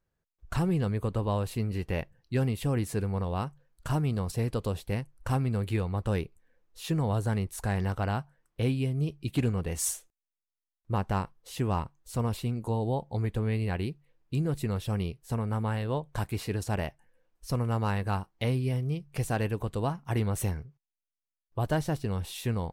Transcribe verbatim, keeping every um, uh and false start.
神の御言葉を信じて世に勝利する者は、神の生徒として神の義をまとい、主の技に仕えながら永遠に生きるのです。また、主はその信仰をお認めになり、命の書にその名前を書き記され、その名前が永遠に消されることはありません。私たちの主の